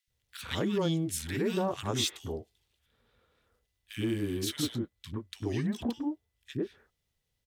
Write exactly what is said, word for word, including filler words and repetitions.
会話にズレがある人。えー、ど、どういうこと？え